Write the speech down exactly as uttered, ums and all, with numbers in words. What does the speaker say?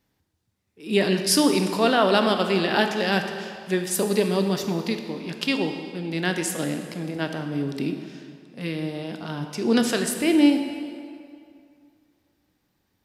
יאלצו עם כל העולם הערבי לאט לאט, וסעודיה מאוד משמעותית פה, יכירו במדינת ישראל כמדינת העם היהודי, הטיעון הפלסטיני